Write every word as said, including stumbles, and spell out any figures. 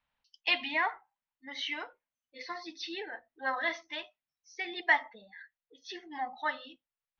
Eh bien, monsieur, les sensitives doivent rester célibataires, et si vous m'en croyez,